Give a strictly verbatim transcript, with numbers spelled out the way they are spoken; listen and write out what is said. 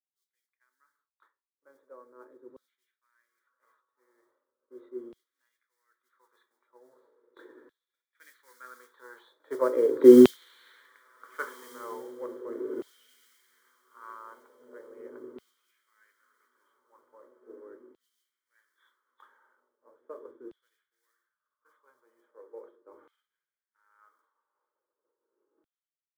Mounted on that is a one three five f two D C Nikkor defocus control, twenty-four millimeters two point eight D, fifty millimeter one point four, and finally a one point four lens. I'll start with this twenty-four. This lens I use for a lot of stuff. Um,